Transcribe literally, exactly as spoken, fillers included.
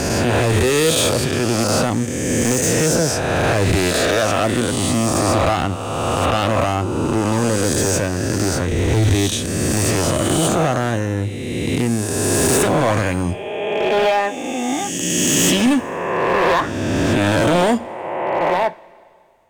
sammen med Tessa. Barn. Barn og barn. Nogen af dem Tessa. Hey bitch. Så var der en forordring. Signe? Ja.